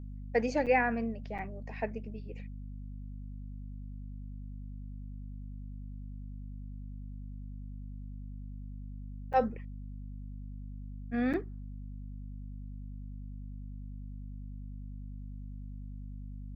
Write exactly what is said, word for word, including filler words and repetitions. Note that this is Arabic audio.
فدي شجاعة منِّك يعني وتحدّي كبير. صبر. إمم.